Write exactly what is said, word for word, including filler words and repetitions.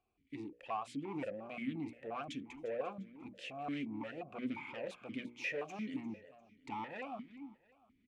Is it possible that a man is born to toil and carry money, build a house, beget children, and die?